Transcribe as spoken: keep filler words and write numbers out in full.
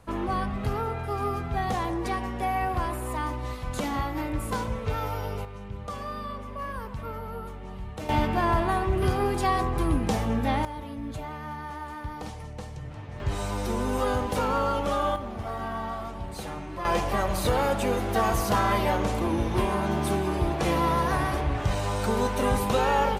Sejuta sayangku untuknya, ku terus ber